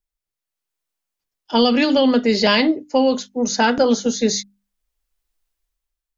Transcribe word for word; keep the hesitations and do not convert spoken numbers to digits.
A l'abril del mateix any fou expulsat de l'associació.